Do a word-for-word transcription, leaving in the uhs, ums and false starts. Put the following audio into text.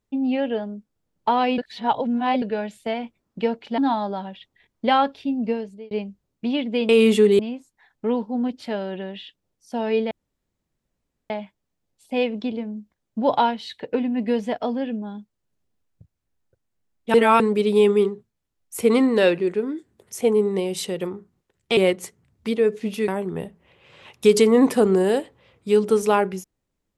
Yarın ay şaumel görse göklen ağlar. Lakin gözlerin bir Ey Julie, deniz ruhumu çağırır. Söyle sevgilim, bu aşk ölümü göze alır mı? yaran bir yemin. Seninle ölürüm, seninle yaşarım. Evet, bir öpücük ver mi? Gecenin tanığı, yıldızlar